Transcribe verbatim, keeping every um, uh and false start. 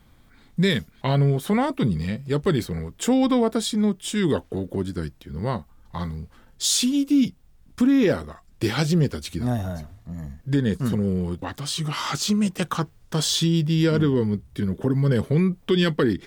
で、あの、その後にね、やっぱりその、ちょうど私の中学高校時代っていうのは、あの、シーディー プレイヤーが出始めた時期だったんですよ。はいはい、うん、でね、うん、その、私が初めて買った シーディー アルバムっていうの、これもね、本当にやっぱり